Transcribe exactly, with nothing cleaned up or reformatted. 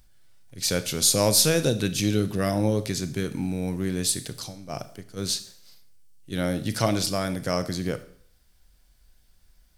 et cetera. So I'll say that the judo groundwork is a bit more realistic to combat because, you know, you can't just lie in the guard because you get